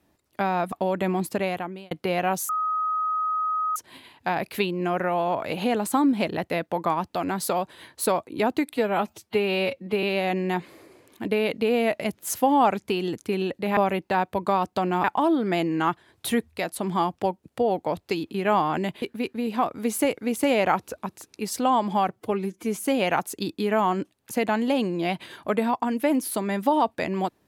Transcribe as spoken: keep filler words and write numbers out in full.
uh, och demonstrera med deras uh, kvinnor, och hela samhället är på gatorna. Så, så jag tycker att det, det är en... Det, det är ett svar till, till det här varit där på gatorna, allmänna trycket som har på, pågått i Iran. Vi, vi, har, vi, ser, vi ser att, att islam har politiserats i Iran sedan länge, och det har använts som en vapen mot